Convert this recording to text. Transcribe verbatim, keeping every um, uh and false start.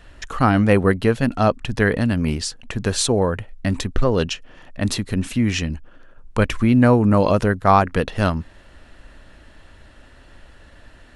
crime they were given up to their enemies, to the sword, and to pillage, and to confusion. But we know no other God but him.